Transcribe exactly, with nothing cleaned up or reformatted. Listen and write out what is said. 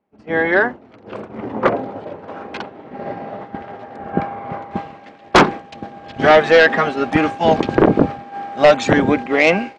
Interior. Drives there, comes with a beautiful luxury wood grain.